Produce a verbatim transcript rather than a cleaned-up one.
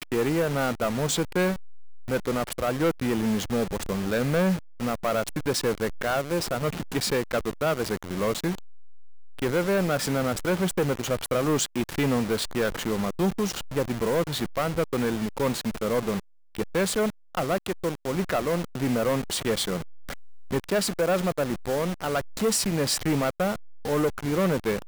ευκαιρία να ανταμώσετε με τον Αυστραλιώτη ελληνισμό, όπως τον λέμε, να παραστείτε σε δεκάδες, αν όχι και σε εκατοντάδες εκδηλώσεις και βέβαια να συναναστρέφεστε με τους Αυστραλούς ηθήνοντες και αξιωματούχους για την προώθηση πάντα των ελληνικών συμφερόντων και θέσεων, αλλά και των πολύ καλών διμερών σχέσεων. Με ποια συμπεράσματα λοιπόν, αλλά και συναισθήματα ολοκληρώνεται